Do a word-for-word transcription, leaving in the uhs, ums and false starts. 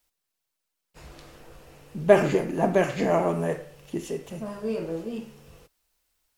Berger, la bergeronnette qui c'était. Ah oui, bah oui.